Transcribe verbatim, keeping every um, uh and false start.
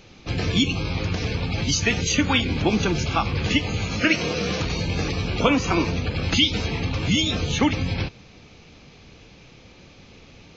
일 위 이 시대 최고의 몸짱 스타 픽쓰리 권상우, 비, 이효리.